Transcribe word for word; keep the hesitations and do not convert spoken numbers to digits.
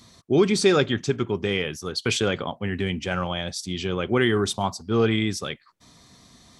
What would you say like your typical day is, especially like when you're doing general anesthesia? Like, what are your responsibilities? Like,